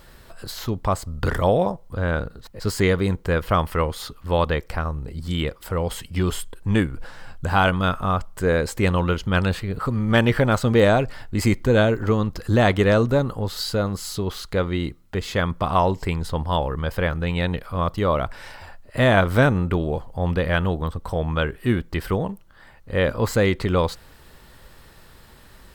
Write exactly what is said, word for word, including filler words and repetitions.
så pass bra eh, så ser vi inte framför oss vad det kan ge för oss just nu. Det här med att eh, stenåldersmänniskorna som vi är, vi sitter där runt lägerelden och sen så ska vi bekämpa allting som har med förändringen att göra. Även då om det är någon som kommer utifrån eh, och säger till oss: